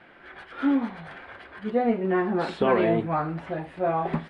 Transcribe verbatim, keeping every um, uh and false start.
You don't even know how much Sorry. money we've won so far.